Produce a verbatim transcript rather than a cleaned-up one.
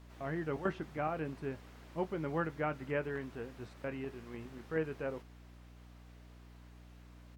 are here to worship God and to open the Word of God together and to, to study it, and we, we pray that that'll